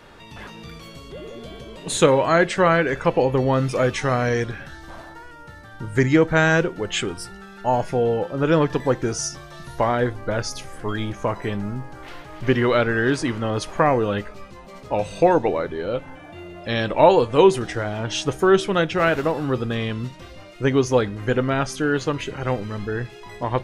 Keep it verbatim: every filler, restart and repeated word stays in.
So I tried a couple other ones. I tried Videopad, which was awful, and then I looked up like this five best free fucking video editors, even though it's probably like a horrible idea, and all of those were trash. The first one I tried, I don't remember the name. I think it was like Vidamaster or some shit. I don't remember. I'll have